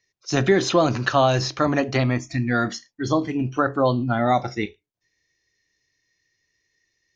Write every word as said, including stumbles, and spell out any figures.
Severe swelling can cause permanent damage to nerves, resulting in peripheral neuropathy.